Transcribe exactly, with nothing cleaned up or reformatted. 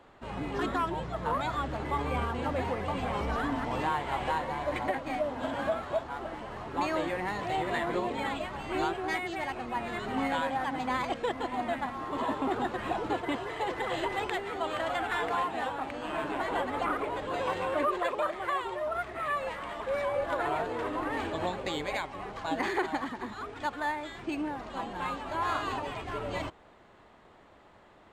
ไอ้ตอนนี้เราไม่เอาจากป้องยามก็ไปคุยป้องยามนะโอ้ได้ครับได้ได้ลองตีอยู่นะฮะตีอยู่ไหนไม่รู้หน้าที่เวลากลางวันทำไม่ได้ไม่เคยบอกเจอกันห้ารอบแล้วไม่แบบไม่ได้ตกลงตีไม่กลับกลับเลยทิ้งเลยไปก็